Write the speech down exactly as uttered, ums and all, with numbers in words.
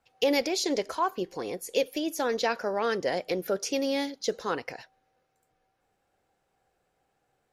In addition to coffee plants, it feeds on jacaranda and Photinia japonica.